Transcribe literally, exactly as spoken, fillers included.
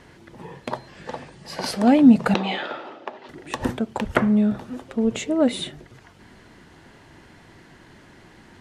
со слаймиками. Так вот у меня получилось.